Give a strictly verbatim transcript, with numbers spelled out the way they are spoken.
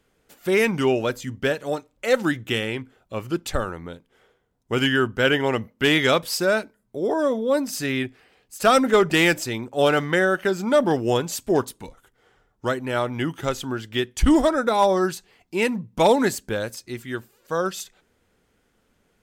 FanDuel lets you bet on every game of the tournament. Whether you're betting on a big upset or a one seed, it's time to go dancing on America's number one sportsbook. Right now, new customers get two hundred dollars in bonus bets if your first